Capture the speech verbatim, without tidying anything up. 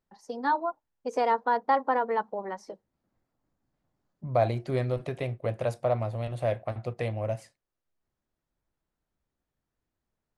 sin agua y será fatal para la población. Vale, ¿y tú en dónde te encuentras para más o menos saber cuánto te demoras?